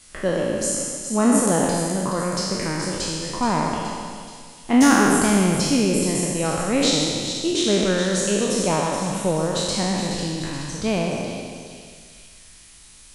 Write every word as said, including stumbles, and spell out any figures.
verbs, when selected them according to the kinds of tea required. And notwithstanding the tediousness of the operation, each laborer is able to gather from four to ten or fifteen pounds a day.